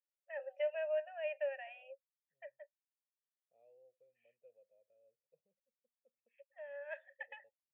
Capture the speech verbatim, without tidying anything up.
अब जो मैं बोलूँ वही दोहराएंगे। हाँ वो कोई मंत्र बताता है उसको। हाँ।